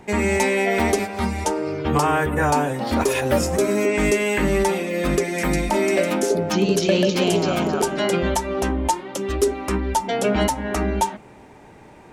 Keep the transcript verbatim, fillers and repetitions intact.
معاك عايش أحلى سنين. دي جي